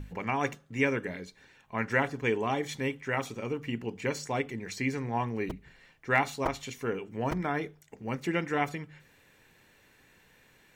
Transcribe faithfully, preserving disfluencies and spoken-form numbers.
but not like the other guys. On Draft, you play live snake drafts with other people just like in your season-long league. Drafts last just for one night. Once you're done drafting,